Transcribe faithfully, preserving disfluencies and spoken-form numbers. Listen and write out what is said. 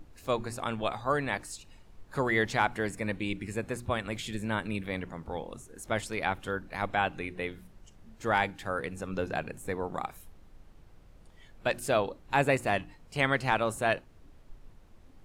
focus on what her next career chapter is going to be, because at this point, like, she does not need Vanderpump Rules, especially after how badly they've dragged her in some of those edits. They were rough. But so, as I said, Tamara Tattleset